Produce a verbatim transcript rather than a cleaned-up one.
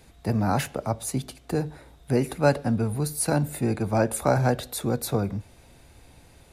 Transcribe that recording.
Der Marsch beabsichtigte, weltweit ein Bewusstsein für Gewaltfreiheit zu erzeugen.